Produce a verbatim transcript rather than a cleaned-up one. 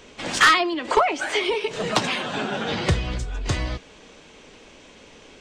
I mean, of course.